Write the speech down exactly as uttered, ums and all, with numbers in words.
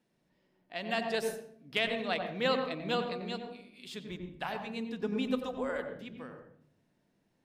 And not just getting like milk and milk and milk. You should be diving into the meat of the word deeper.